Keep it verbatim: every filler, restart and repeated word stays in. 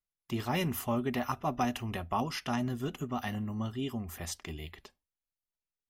Die Reihenfolge der Abarbeitung der Bausteine wird über eine Nummerierung festgelegt.